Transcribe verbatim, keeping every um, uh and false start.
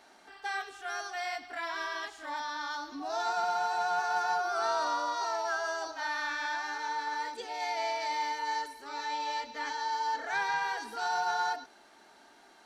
Там шоли прошел молодец, свои дороги.